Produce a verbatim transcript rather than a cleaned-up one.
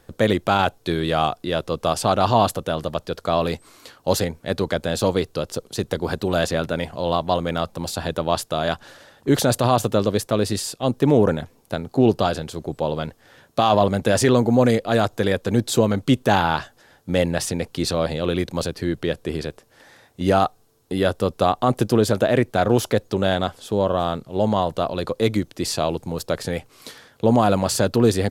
peli päättyy ja, ja tota, saadaan haastateltavat, jotka oli osin etukäteen sovittu, että sitten kun he tulee sieltä, niin ollaan valmiina ottamassa heitä vastaan. Ja yksi näistä haastateltavista oli siis Antti Muurinen, tämän kultaisen sukupolven päävalmentaja. Silloin kun moni ajatteli, että nyt Suomen pitää mennä sinne kisoihin, oli litmaset, hyypiät, tihiset. Ja, ja tota, Antti tuli sieltä erittäin ruskettuneena suoraan lomalta, oliko Egyptissä ollut muistaakseni lomailemassa ja tuli siihen